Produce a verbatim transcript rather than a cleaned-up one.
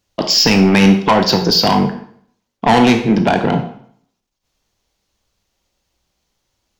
not sing main parts of the song, only in the background.